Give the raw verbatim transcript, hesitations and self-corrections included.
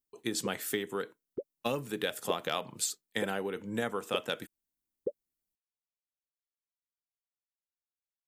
is my favorite of the Dethklok albums, and I would have never thought that before.